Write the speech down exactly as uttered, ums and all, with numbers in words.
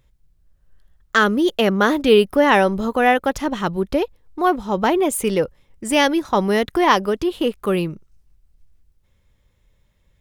আমি এমাহ দেৰিকৈ আৰম্ভ কৰাৰ কথা ভাবোঁতে মই ভবাই নাছিলো যে আমি সময়তকৈ আগতেই শেষ কৰিম।